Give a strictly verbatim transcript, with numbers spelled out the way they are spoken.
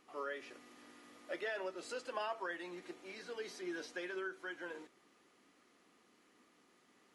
operation. Again, with the system operating, you can easily see the state of the refrigerant